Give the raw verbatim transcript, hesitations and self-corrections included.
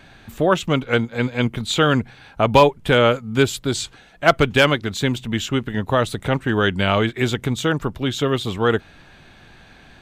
enforcement and, and, and concern about uh, this this epidemic that seems to be sweeping across the country right now is, is a concern for police services right across.